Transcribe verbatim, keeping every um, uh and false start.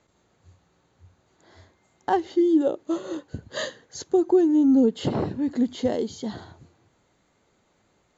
афина спокойной ночи выключайся